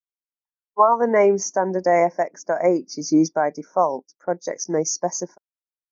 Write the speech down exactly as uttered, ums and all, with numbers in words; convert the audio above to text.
While the name standard A F X dot H is used by default, projects may specify